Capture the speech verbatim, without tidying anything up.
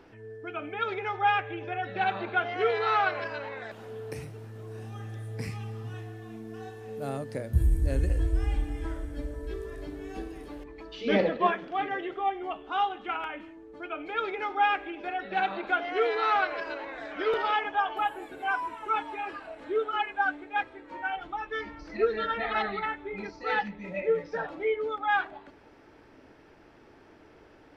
For the million Iraqis that are dead because you lied! Oh, okay. Yeah, Mister Bush, when are you going to apologize for the million Iraqis that are dead because you lied? You lied about weapons of mass destruction. You lied about connections to nine eleven. You lied about Iraq being a threat. You said me to Iraq.